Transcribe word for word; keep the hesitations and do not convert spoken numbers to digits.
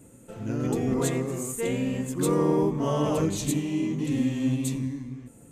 Now when the saints go marching in,